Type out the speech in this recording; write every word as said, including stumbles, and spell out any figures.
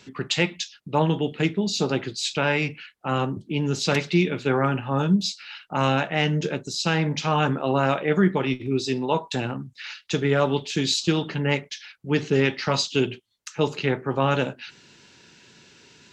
protect vulnerable people so they could stay um, in the safety of their own homes, uh, and at the same time allow everybody who is in lockdown to be able to still connect with their trusted healthcare provider.